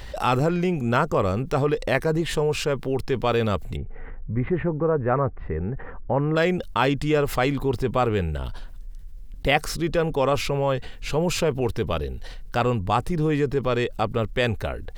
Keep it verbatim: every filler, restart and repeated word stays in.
আধার link না করান তাহলে একাধিক সমস্যায় পড়তে পারেন আপনি। বিশেষজ্ঞরা জানাচ্ছেন, অনলাইন আইটিআর ফাইল করতে পারবেন না। ট্যাক্স রিটার্ন করার সময় সমস্যায় পড়তে পারেন, কারণ বাতিল হয়ে যেতে পারে আপনার প্যান কার্ড।